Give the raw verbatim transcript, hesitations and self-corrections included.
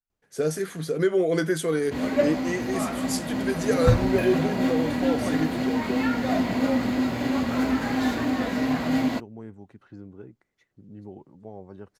C'est assez fou ça. Mais bon, on était sur les. Et, et, et si, tu, si tu devais dire euh, numéro deux, numéro trois en série, tu dirais quoi? Sûrement évoqué Prison Break. Numéro... Bon, on va dire que